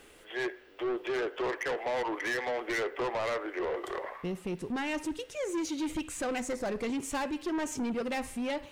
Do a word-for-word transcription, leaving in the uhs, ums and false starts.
de, do diretor, que é o Mauro Lima, um diretor maravilhoso. Perfeito. Maestro, o que, que existe de ficção nessa história? Porque a gente sabe que uma cinebiografia